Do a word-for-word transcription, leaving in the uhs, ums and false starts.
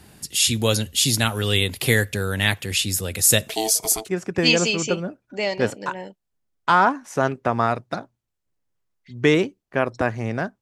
she wasn't, she's not really a character or an actor. She's like a set piece. ¿Quieres que te diga sí, las sí, preguntas? Sí. De una, de una. A, Santa Marta. B, Cartagena.